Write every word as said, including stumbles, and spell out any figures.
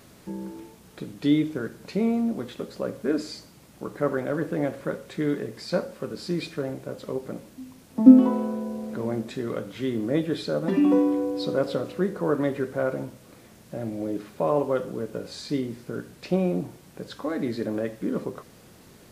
to D thirteen, which looks like this. We're covering everything on fret two except for the C string, that's open. Going to a G major seven, so that's our three chord major pattern, and we follow it with a C thirteen. That's quite easy to make, beautiful.